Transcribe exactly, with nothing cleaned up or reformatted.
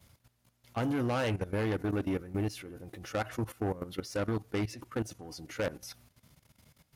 Underlying the variability of administrative and contractual forms are several basic principles and trends.